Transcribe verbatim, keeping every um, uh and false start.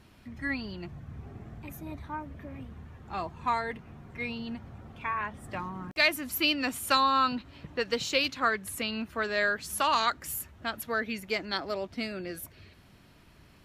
Green. I said hard green. Oh, hard green cast on. You guys have seen the song that the Shaytards sing for their socks. That's where he's getting that little tune, is